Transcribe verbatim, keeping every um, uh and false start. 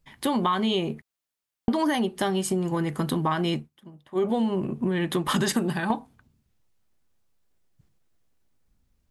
좀 많이, 동생 입장이신 거니까 좀 많이 좀 돌봄을 좀 받으셨나요?